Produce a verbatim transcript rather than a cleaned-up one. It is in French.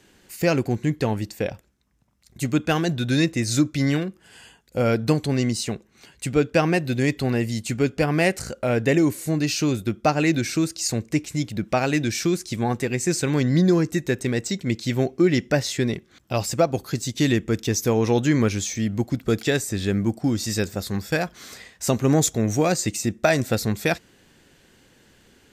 faire le contenu que tu as envie de faire. Tu peux te permettre de donner tes opinions euh, dans ton émission. Tu peux te permettre de donner ton avis. Tu peux te permettre euh, d'aller au fond des choses, de parler de choses qui sont techniques, de parler de choses qui vont intéresser seulement une minorité de ta thématique, mais qui vont eux les passionner. Alors c'est pas pour critiquer les podcasteurs aujourd'hui. Moi je suis beaucoup de podcasts et j'aime beaucoup aussi cette façon de faire. Simplement ce qu'on voit, c'est que c'est pas une façon de faire